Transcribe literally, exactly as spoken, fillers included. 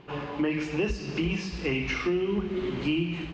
makes this beast a true geek